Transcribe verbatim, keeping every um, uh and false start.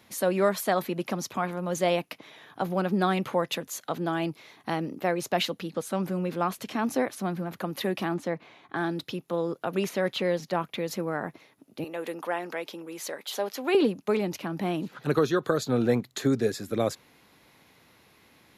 So your selfie becomes part of a mosaic of one of nine portraits of nine um, very special people, some of whom we've lost to cancer, some of whom have come through cancer, and people, uh, researchers, doctors who are, you know, doing groundbreaking research. So it's a really brilliant campaign. And of course, your personal link to this is the last